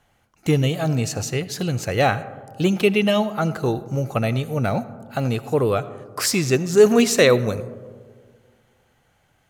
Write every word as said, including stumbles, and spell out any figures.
दिनै आंनि सासे सोलोंसाया लिंक्डइनआव आंखौ मुंख'नायनि उनाव आंनि खर'आ खुसिजों जोमै सायावमोन।